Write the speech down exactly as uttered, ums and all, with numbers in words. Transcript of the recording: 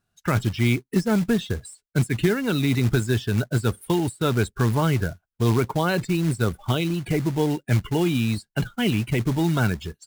strategy is ambitious, and securing a leading position as a full-service provider will require teams of highly capable employees and highly capable managers.